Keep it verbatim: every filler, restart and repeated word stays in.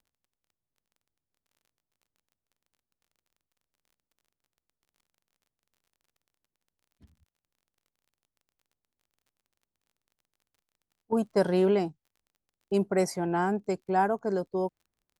Uy, terrible, impresionante, claro que lo tuvo